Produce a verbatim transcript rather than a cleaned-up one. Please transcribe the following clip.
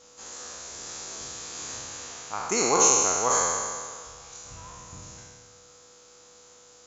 ты очень хороший